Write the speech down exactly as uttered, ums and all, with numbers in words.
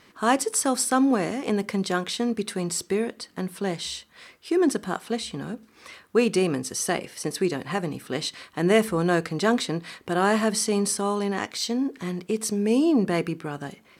hides itself somewhere in the conjunction between spirit and flesh. Humans are part flesh, you know. We demons are safe, since we don't have any flesh, and therefore no conjunction, but I have seen soul in action, and it's mean, baby brother.